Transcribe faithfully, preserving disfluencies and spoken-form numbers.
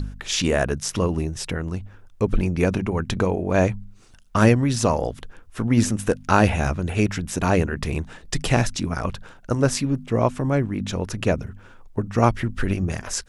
she added slowly and sternly, opening the other door to go away. I am resolved, for reasons that I have and hatreds that I entertain, to cast you out, unless you withdraw from my reach altogether, or drop your pretty mask.